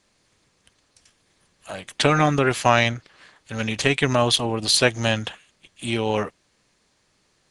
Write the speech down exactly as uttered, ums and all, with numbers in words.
I turn on the refine, and when you take your mouse over the segment, your